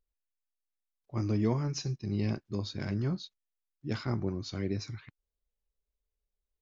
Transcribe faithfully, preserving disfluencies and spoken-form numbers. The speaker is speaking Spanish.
Cuando Johansen tenía doce años, viaja a Buenos Aires, Argentina.